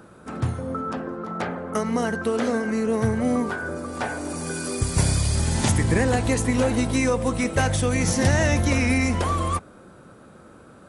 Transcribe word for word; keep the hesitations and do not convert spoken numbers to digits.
Αμάρτωλο όνειρό μου, στην τρέλα και στη λογική όπου κοιτάξω είσαι εκεί.